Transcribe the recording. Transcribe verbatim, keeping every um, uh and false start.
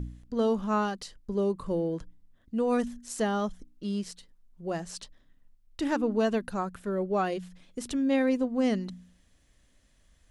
blow hot, blow cold, north, south, east, west. To have a weathercock for a wife is to marry the wind.